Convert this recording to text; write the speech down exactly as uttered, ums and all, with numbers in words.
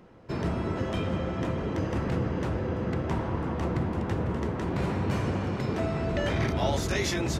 All stations,